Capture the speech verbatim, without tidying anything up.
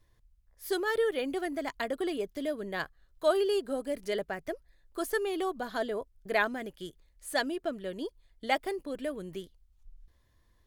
సుమారు రెండు వందల అడుగుల ఎత్తులో ఉన్న కోయిలీఘోగర్ జలపాతం కుశమేలో బహౌల్ గ్రామానికి సమీపంలోని లఖన్ పూర్లో ఉంది.